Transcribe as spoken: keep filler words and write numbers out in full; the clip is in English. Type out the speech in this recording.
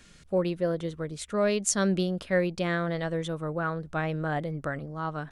forty villages were destroyed, some being carried down and others overwhelmed by mud and burning lava.